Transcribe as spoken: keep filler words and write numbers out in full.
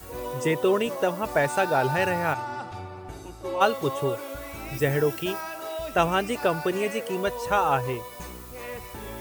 जेतोणीकि तव्हां पैसा ॻाल्हाए रहिया आहियो, सुवाल पुछो, जहिड़ोकि तव्हां जी कंपनीअ जी क़ीमत छा आहे।